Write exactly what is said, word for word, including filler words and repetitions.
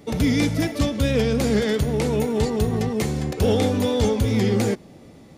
Dite to belevo